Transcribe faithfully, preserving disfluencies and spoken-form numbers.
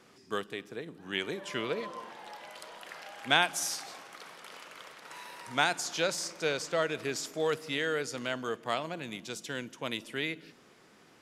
birthday today, really, truly. Matt's, Matt's just uh, started his fourth year as a member of Parliament, and he just turned twenty-three.